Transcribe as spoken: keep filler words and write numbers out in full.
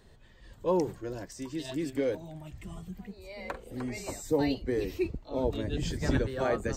Oh, relax. See, he's yeah, he's good. Oh my god, look at it. Yeah, he's so big. Oh man, you should see the fight that